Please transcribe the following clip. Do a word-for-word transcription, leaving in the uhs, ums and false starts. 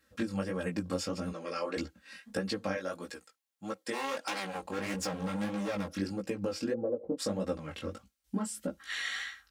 Please माझ्या व्हॅनिटीत बसायला सांग ना, मला आवडेल. त्यांचे पाय लागू होते. मग ते अरे नको रे जमणार नाही, या ना प्लीज. मग ते बसले, मला खूप समाधान वाटलं होतं. मस्त.